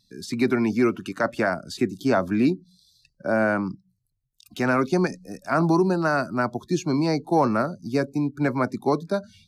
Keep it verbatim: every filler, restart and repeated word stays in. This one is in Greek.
συγκέντρωνε γύρω του και κάποια σχετική αυλή. Ε, και αναρωτιέμαι αν μπορούμε να, να αποκτήσουμε μια εικόνα για την πνευματικότητα